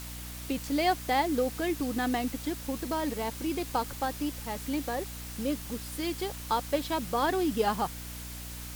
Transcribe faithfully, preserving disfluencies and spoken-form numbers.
पिछले हफ्तै local tournament च फुटबाल रैफरी दे पक्खपाती फैसलें पर में गुस्से च आपे शा बाह्‌र होई गेआ हा।